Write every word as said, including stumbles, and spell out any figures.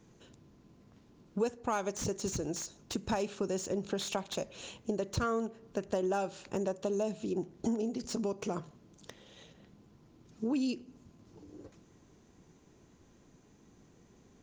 with private citizens to pay for this infrastructure in the town that they love and that they live in, in Ditsobotla. We